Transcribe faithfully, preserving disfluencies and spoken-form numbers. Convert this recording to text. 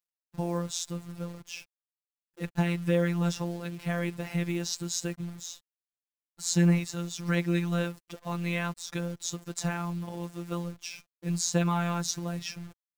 poorest of the village. It paid very little and carried the heaviest of stigmas. The Sin-Eaters regularly lived on the outskirts of the town or the village, in semi-isolation.